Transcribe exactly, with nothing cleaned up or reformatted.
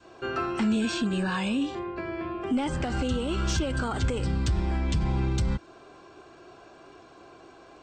အမြဲရှိနေပါတယ် Nescafe ရဲ့ Share ကောအသစ်